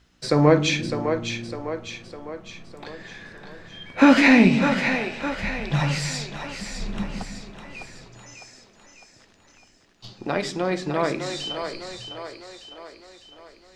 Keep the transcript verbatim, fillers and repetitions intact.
So much, so much, so much, so much, so much. Okay, okay, okay. Nice, nice, nice, nice. Nice, nice, nice, nice, nice, nice, nice.